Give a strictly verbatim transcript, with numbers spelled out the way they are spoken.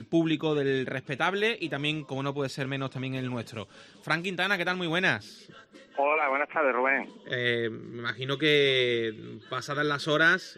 público del respetable y también, como no puede ser menos, también el nuestro. Fran Quintana, ¿qué tal? Muy buenas. Hola, buenas tardes, Rubén. Eh, me imagino que pasadas las horas